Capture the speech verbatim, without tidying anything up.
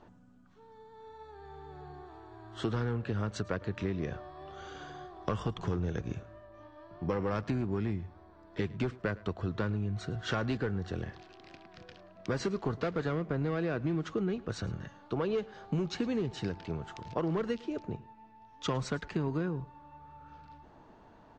सुधा ने उनके हाथ से पैकेट ले लिया और खुद खोलने लगी। बड़बड़ाती हुई बोली, एक गिफ्ट पैक तो खुलता नहीं इनसे, शादी करने चले। वैसे भी कुर्ता पजामा पहनने वाले आदमी मुझको नहीं पसंद है, तुम्हारी ये मूछें भी नहीं अच्छी लगती मुझको, और उम्र देखिए अपनी, चौसठ के हो गए हो।